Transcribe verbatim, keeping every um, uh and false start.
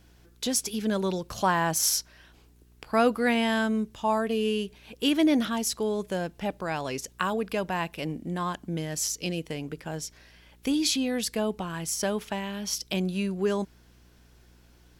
just even a little class program, party, even in high school, the pep rallies, I would go back and not miss anything because these years go by so fast and you will